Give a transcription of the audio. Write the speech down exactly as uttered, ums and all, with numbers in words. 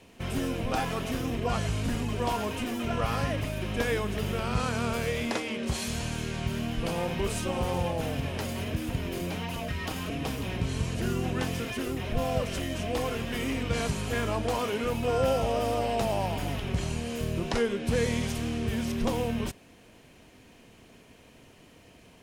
Too black or too white, too wrong or too right, today or tonight. Number song. Too rich or too poor, she's wanting me less and I'm wanting her more. The bitter taste is come.